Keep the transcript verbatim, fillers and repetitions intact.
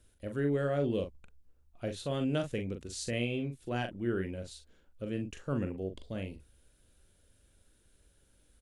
Everywhere I looked, I saw nothing but the same flat weariness of interminable plain.